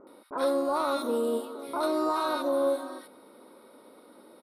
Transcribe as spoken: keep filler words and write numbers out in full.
Allahu, Allahu.